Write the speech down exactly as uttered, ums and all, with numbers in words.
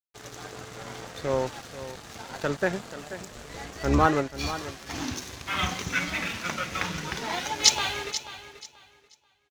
सो चलते हैं चलते हैं हनुमान मंदिर हनुमान मंदिर